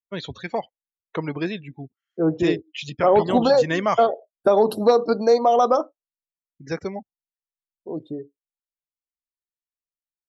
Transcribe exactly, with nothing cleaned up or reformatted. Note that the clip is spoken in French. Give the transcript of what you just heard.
Non, ils sont très forts. Comme le Brésil, du coup. Ok. Et tu dis Perpignan, tu dis Neymar. T'as, t'as retrouvé un peu de Neymar là-bas? Exactement. Ok.